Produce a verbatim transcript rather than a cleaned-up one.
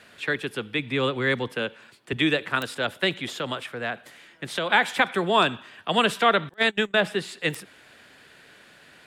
Church, it's a big deal that we're able to, to do that kind of stuff. Thank you so much for that. And so Acts chapter one, I want to start a brand new message. And